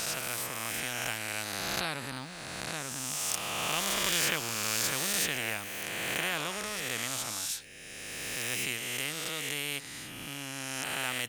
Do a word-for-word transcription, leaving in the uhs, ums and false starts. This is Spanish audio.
Claro que no, claro que no. Vamos por el segundo. El segundo sería crea logros de menos a más. Es decir, dentro de la